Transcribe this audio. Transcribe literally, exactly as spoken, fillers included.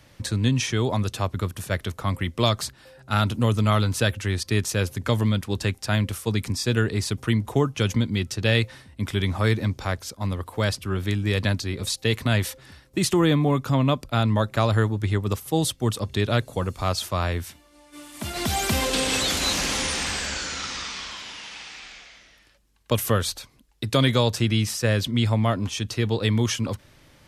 to N show on the topic of defective concrete blocks, and Northern Ireland Secretary of State says the government will take time to fully consider a Supreme Court judgment made today, including how it impacts on the request to reveal the identity of Steakknife. These story and more coming up, and Mark Gallagher will be here with a full sports update at quarter past five. But first, Donegal T D says Micheál Martin should table a motion of